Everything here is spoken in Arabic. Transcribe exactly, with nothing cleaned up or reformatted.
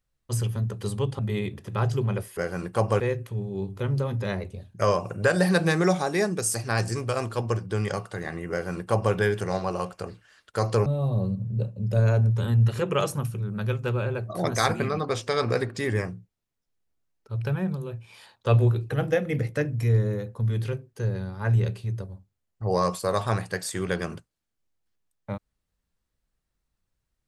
مصر، فانت بتظبطها، ب- بتبعت له فنكبر. ملفات والكلام ده وانت قاعد يعني. اه، ده اللي احنا بنعمله حاليا، بس احنا عايزين بقى نكبر الدنيا اكتر، يعني يبقى نكبر دايرة العملاء اكتر، نكتر. اه، ده انت انت انت خبرة اصلا في المجال ده بقالك اه، انت خمس عارف ان انا سنين بشتغل بقالي كتير يعني. طب تمام والله. طب والكلام ده يا ابني بيحتاج آه، كمبيوترات آه، عالية اكيد طبعا. هو بصراحة محتاج سيولة جامدة.